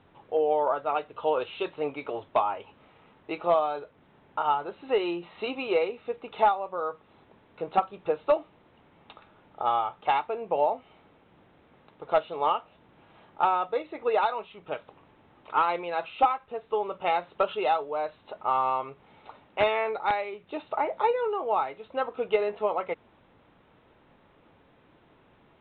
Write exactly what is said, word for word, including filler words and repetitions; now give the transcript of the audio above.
or as I like to call it, a shits and giggles buy, because uh, this is a C V A fifty caliber Kentucky pistol, uh, cap and ball, percussion lock. Uh, basically, I don't shoot pistol. I mean, I've shot pistol in the past, especially out west, um, and I just, I, I don't know why, I just never could get into it like I